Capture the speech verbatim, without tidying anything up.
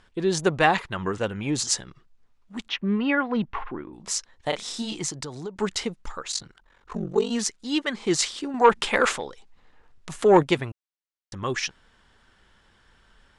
It is the back number that amuses him, which merely proves that he is a deliberative person who weighs even his humor carefully before giving emotion.